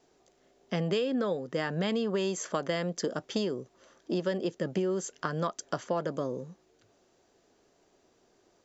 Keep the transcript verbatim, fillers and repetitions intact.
And they know there are many ways for them to appeal, even if the bills are not affordable.